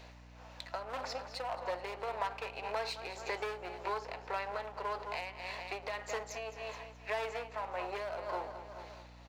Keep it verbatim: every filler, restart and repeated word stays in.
A mixed picture of the labour market emerged yesterday with both employment growth and redundancy rising from a year ago.